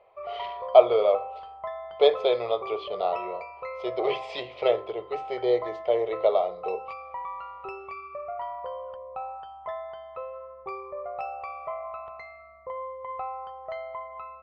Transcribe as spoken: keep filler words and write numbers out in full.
Allora, pensa in un altro scenario. Se dovessi prendere queste idee che stai regalando